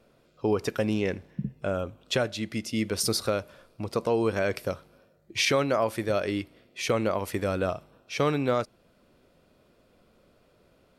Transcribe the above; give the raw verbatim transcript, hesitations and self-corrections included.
هو تقنيا تشات جي بي تي بس نسخة متطورة أكثر. شلون نعرف إذا إيه؟ شلون نعرف إذا لا؟ شلون الناس